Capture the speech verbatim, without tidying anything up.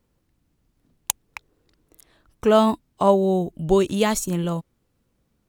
Klong owo bo iyase lo